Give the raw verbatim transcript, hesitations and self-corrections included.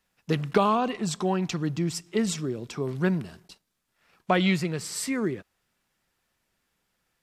that God is going to reduce Israel to a remnant by using Assyria